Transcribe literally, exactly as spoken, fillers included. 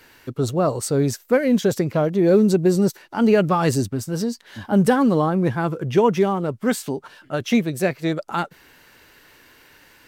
as well. So he's a very interesting character. He owns a business and he advises businesses. And down the line, we have Georgiana Bristol, uh, Chief Executive at